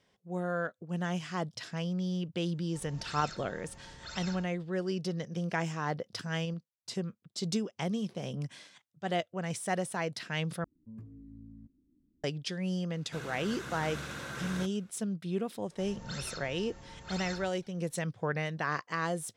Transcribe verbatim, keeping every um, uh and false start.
were when I had tiny babies and toddlers, and when I really didn't think I had time to to do anything. But it, when I set aside time for like dream and to write, like I made some beautiful things, right? And I really think it's important that as